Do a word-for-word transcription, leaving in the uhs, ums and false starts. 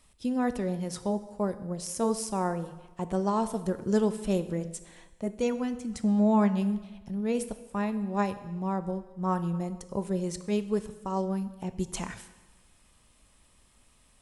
King Arthur and his whole court were so sorry at the loss of their little favorites that they went into mourning and raised a fine white marble monument over his grave with the following epitaph.